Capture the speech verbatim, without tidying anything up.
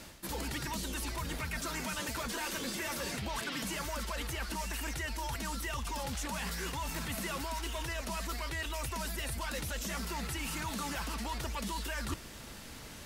Ведь вот ты до сих пор не прокачал ебаными квадратами звезды. Бог на беде, мой паритет, рот их вертеть, плох не удел, клоун ЧВ. Ловко пиздел, мол, не по мне батлы, поверь, но снова здесь валит. Зачем тут тихий угол, я будто под утро.